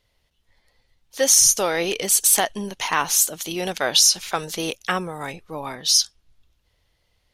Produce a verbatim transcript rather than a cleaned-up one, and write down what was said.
This story is set in the past of the universe from the Amorite Wars.